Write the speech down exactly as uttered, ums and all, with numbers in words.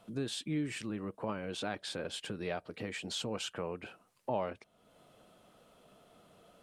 This usually requires access to the application source code or